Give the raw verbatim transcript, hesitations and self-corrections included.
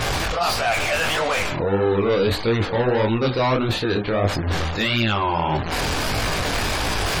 Drop back, headed your way. Oh, look, it's three four of them. Look at all them shit that dropping. Damn.